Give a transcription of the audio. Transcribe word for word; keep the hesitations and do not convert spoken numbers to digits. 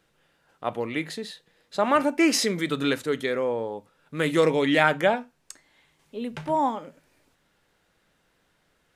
απολύξεις. Σαμάνθα, τι έχει συμβεί τον τελευταίο καιρό με Γιώργο Λιάγκα? Λοιπόν,